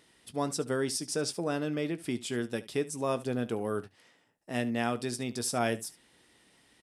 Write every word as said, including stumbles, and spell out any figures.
Once a very successful animated feature that kids loved and adored, and now Disney decides,